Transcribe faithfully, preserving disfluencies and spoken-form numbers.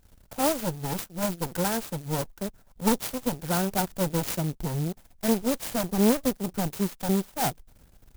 Causeless was the glass of vodka which he had drunk after the champagne, and which had immediately produced an effect.